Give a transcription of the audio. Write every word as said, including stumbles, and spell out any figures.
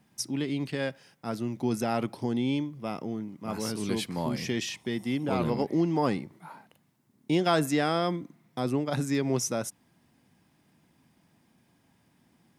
مسئول این که از اون گذر کنیم و اون مباحث رو پوشش بدیم در واقع اون ماییم. این قضیه هم از اون قضیه مستثنا.